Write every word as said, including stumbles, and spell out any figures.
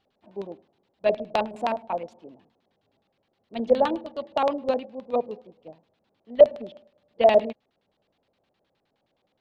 buruk bagi bangsa Palestina. Menjelang tutup tahun dua ribu dua puluh tiga, lebih dari